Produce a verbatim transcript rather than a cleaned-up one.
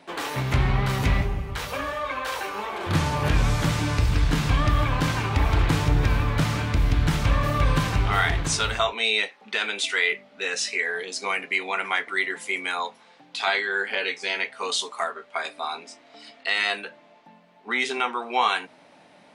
Alright, so to help me demonstrate this here is going to be one of my breeder female tiger head axanthic coastal carpet pythons. And reason number one